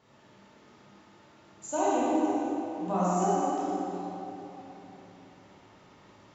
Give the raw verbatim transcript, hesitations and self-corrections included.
салют вас зовут